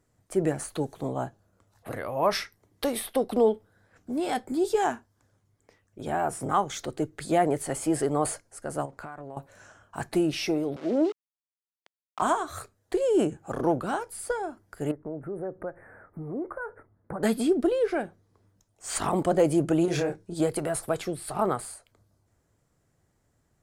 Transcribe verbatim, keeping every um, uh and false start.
тебя стукнула. Врешь? Ты стукнул. Нет, не я. Я знал, что ты пьяница, сизый нос, сказал Карло. А ты еще и лгун? Ах ты, ругаться? Крикнул Джузеппе. Ну-ка, подойди ближе. Сам подойди ближе, я тебя схвачу за нос.